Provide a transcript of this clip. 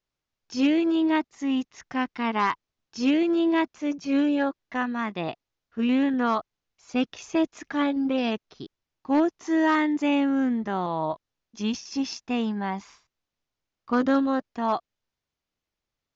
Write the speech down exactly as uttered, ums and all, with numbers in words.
じゅうにがついつかからじゅうにがつじゅうよっかまで冬の積雪寒冷期交通安全運動を実施しています。子どもと